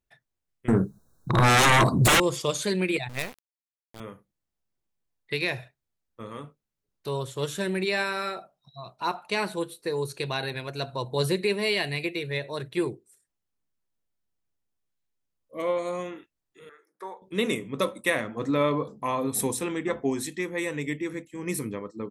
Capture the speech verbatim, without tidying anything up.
हम्म। आ, जो social media है, हाँ। ठीक है। हाँ हाँ। तो सोशल मीडिया, आप क्या सोचते हो उसके बारे में? मतलब पॉजिटिव है या नेगेटिव है, और क्यों? अम, तो नहीं नहीं, मतलब क्या है, मतलब सोशल मीडिया पॉजिटिव है या नेगेटिव है, क्यों, नहीं समझा मतलब।